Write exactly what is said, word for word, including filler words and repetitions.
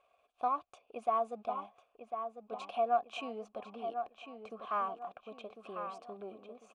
Thought is as a death, which cannot choose but weep to have that which it fears to lose.